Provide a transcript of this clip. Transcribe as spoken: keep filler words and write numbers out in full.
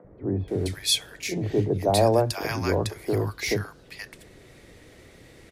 to research, to research into the into dialect, the dialect of Yorkshire, of Yorkshire Pit